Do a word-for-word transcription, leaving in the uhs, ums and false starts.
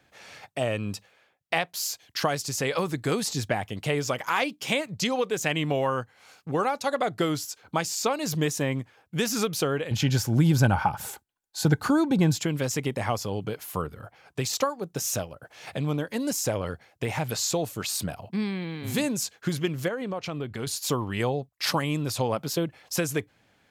And Epps tries to say, oh, the ghost is back. And Kay is like, I can't deal with this anymore. We're not talking about ghosts. My son is missing. This is absurd. And she just leaves in a huff. So the crew begins to investigate the house a little bit further. They start with the cellar. And when they're in the cellar, they have a sulfur smell. Mm. Vince, who's been very much on the ghosts are real train this whole episode, says that